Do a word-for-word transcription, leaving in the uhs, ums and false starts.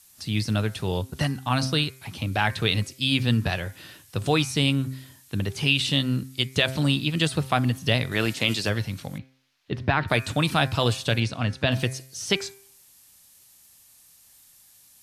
to use another tool. But then honestly, I came back to it and it's even better. The voicing, the meditation, it definitely, even just with five minutes a day, it really changes everything for me. It's backed by twenty-five published studies on its benefits, six